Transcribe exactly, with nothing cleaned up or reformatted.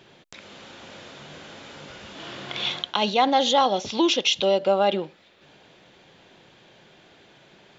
а я нажала слушать что я говорю